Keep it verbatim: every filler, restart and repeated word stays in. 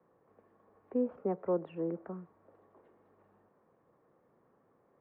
песня про джипа